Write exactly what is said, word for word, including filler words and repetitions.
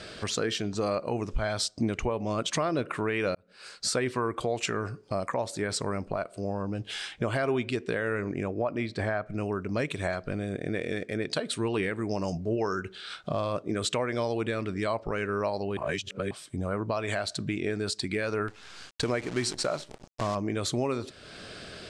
Conversations uh, over the past you know twelve months, trying to create a safer culture uh, across the S R M platform, and you know how do we get there, and you know what needs to happen in order to make it happen, and and, it, and it takes really everyone on board, uh, you know, starting all the way down to the operator, all the way to you know everybody has to be in this together to make it be successful. Um, you know, so one of the